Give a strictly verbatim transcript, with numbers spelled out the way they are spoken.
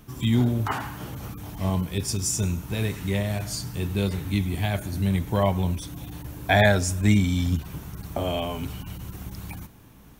fuel. Um, it's a synthetic gas. It doesn't give you half as many problems as the um,